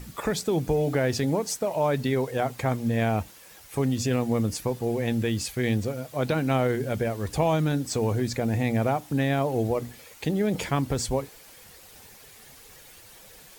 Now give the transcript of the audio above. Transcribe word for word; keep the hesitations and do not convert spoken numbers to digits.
crystal ball gazing, what's the ideal outcome now for New Zealand women's football and these ferns? I don't know about retirements or who's going to hang it up now or what. Can you encompass what